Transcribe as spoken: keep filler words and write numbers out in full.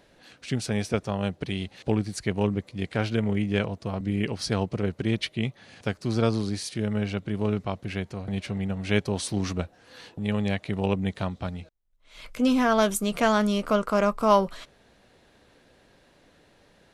S čím sa nestretávame pri politickej voľbe, kde každému ide o to, aby obsiahol prvé priečky, tak tu zrazu zistujeme, že pri voľbe pápeža je to niečom inom, že je to o službe, nie o nejakej volebnej kampani. Kniha ale vznikala niekoľko rokov.